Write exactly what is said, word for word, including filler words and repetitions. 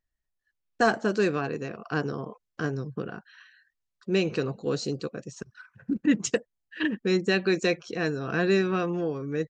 た、例えばあれだよ。あの、あの、ほら、免許の更新とかでさ、めっちゃ、めちゃくちゃき、あの、あれはもうめっ